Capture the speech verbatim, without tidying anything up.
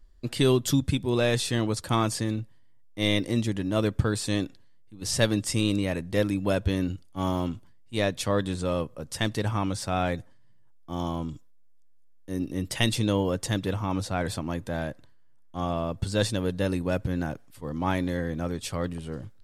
killed two people last year in Wisconsin and injured another person. He was seventeen. He had a deadly weapon. Um, he had charges of attempted homicide, um, in, intentional attempted homicide or something like that. Uh, possession of a deadly weapon for a minor, and other charges are